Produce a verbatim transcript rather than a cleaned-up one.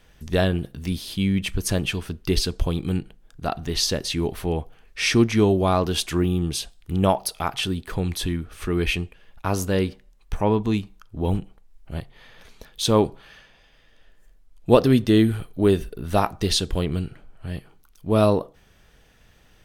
then the huge potential for disappointment that this sets you up for, should your wildest dreams not actually come to fruition, as they probably won't, right? So what do we do with that disappointment, right? Well,